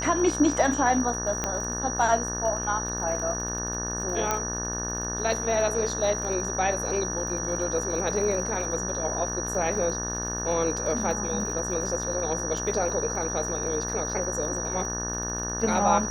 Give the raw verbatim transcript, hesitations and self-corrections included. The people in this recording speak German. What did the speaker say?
kann mich nicht entscheiden, was besser ist. Es hat beides Vor- und Nachteile. So. Ja. Vielleicht wäre das nicht schlecht, wenn so beides angeboten würde, dass man halt hingehen kann, aber es wird auch aufgezeichnet. Und äh, falls man, dass man sich das vielleicht dann auch sogar später angucken kann, falls man irgendwie nicht krank ist oder was auch immer. Genau. Aber